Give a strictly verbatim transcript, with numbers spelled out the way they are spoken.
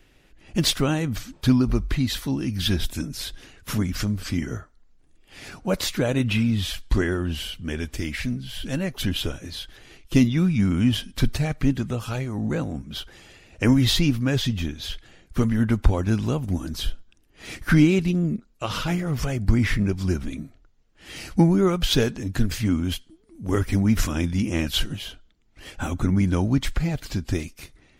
and strive to live a peaceful existence free from fear. What strategies, prayers, meditations, and exercise can you use to tap into the higher realms and receive messages from your departed loved ones, creating a higher vibration of living? When we are upset and confused, where can we find the answers? How can we know which path to take